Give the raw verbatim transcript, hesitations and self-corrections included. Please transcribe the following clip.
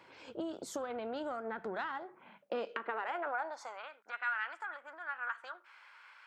y su enemigo natural eh, acabará enamorándose de él y acabarán estableciendo una relación